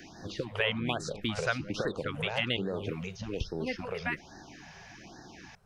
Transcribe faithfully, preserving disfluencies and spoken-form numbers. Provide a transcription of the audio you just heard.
There must be some trick of the enemy.